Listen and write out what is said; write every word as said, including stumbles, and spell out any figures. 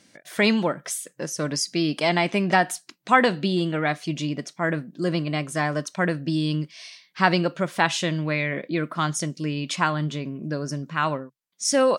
frameworks, so to speak. And I think that's part of being a refugee. That's part of living in exile. That's part of being, having a profession where you're constantly challenging those in power. So